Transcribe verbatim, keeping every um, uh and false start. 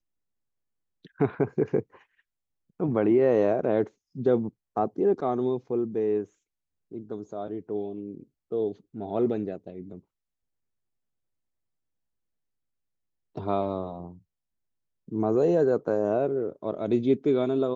बढ़िया है यार। हेड जब आती है ना कानों में फुल बेस, एकदम सारी टोन, तो माहौल बन जाता है एकदम। हाँ, मजा ही आ जाता है यार। और अरिजीत के गाने